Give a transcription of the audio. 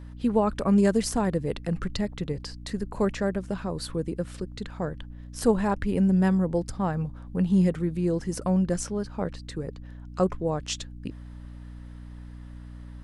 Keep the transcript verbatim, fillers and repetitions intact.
He walked on the other side of it and protected it, to the courtyard of the house where the afflicted heart, so happy in the memorable time when he had revealed his own desolate heart to it, outwatched the